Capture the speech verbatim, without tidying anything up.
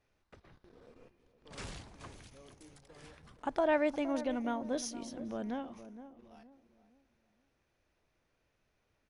I thought everything was gonna melt this season, but no.